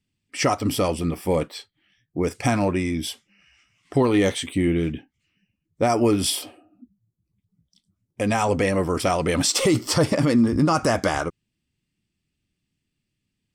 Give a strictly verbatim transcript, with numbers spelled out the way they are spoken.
shot themselves in the foot with penalties, poorly executed. That was an Alabama versus Alabama State. I mean, not that bad.